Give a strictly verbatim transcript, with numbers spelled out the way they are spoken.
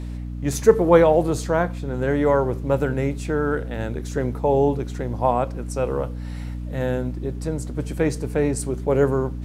You strip away all distraction, and there you are with Mother Nature and extreme cold, extreme hot, et cetera. And it tends to put you face to face with whatever